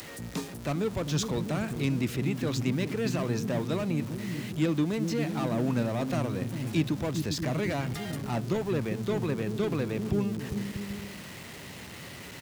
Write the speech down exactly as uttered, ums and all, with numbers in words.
També el pots escoltar en diferit els dimecres a les deu de la nit i el diumenge a la una de la tarda. I t'ho pots descarregar a w w w punt